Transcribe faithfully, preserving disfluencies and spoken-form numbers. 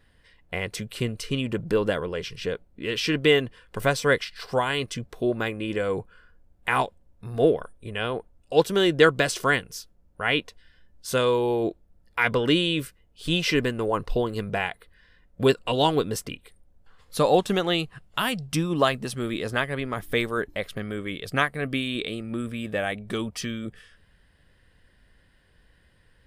and to continue to build that relationship. It should have been Professor X trying to pull Magneto out more, you know? Ultimately, they're best friends, right? So I believe he should have been the one pulling him back, with along with Mystique. So ultimately, I do like this movie. It's not going to be my favorite X-Men movie. It's not going to be a movie that I go to